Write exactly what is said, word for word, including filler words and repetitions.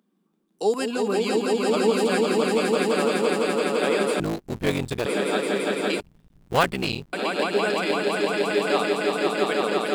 ఓవెన్లు మరియు ఉపయోగించగలరు. వాటిని